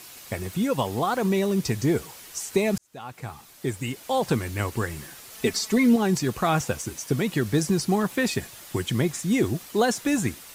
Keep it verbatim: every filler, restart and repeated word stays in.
And if you have a lot of mailing to do, Stamps dot com is the ultimate no-brainer. It streamlines your processes to make your business more efficient, which makes you less busy.